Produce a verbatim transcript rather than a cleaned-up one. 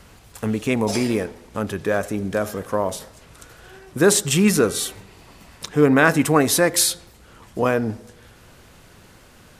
and became obedient unto death, even death on the cross. This Jesus, who in Matthew twenty-six, when